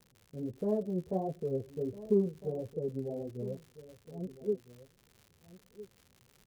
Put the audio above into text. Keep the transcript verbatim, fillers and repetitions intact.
And the chanting process, those two that I showed you a while ago, and it,